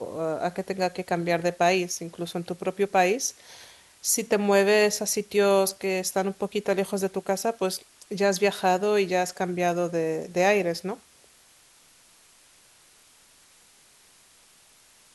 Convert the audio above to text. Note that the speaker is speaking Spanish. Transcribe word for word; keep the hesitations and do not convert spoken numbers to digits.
a que tenga que cambiar de país, incluso en tu propio país. Si te mueves a sitios que están un poquito lejos de tu casa, pues ya has viajado y ya has cambiado de, de aires, ¿no?